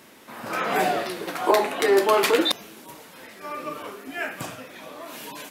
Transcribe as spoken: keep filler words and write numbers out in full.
Och, eh, varför?